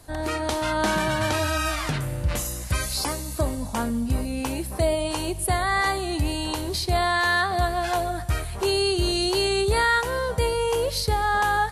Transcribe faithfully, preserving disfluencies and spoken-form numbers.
山风黄雨飞在云霄，一样的